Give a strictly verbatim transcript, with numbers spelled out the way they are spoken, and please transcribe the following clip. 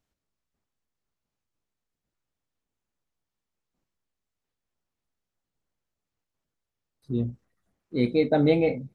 Sí. Y es que también, eh,